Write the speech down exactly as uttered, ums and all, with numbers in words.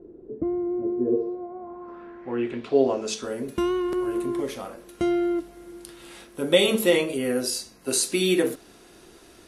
like this, or you can pull on the string, or you can push on it. The main thing is the speed of